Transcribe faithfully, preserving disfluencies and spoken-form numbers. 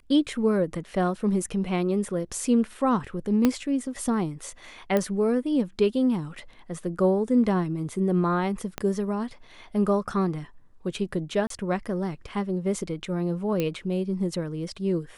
Each word that fell from his companion's lips seemed fraught with the mysteries of science, as worthy of digging out as the gold and diamonds in the mines of Guzarat and Golconda, which he could just recollect having visited during a voyage made in his earliest youth.